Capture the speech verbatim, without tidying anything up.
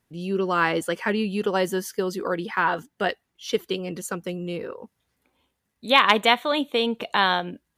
utilize, like, how do you utilize those skills you already have, but shifting into something new? Yeah, I definitely think um,